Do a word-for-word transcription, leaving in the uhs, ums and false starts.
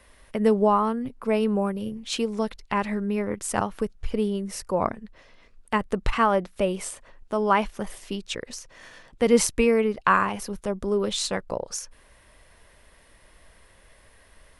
In the wan, gray morning, she looked at her mirrored self with pitying scorn, at the pallid face, the lifeless features, the dispirited eyes with their bluish circles.